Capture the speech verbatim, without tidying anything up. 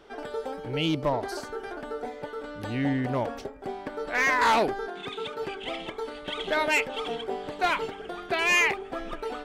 Me, boss. You not. Ow! Stop it! Stop! Stop it!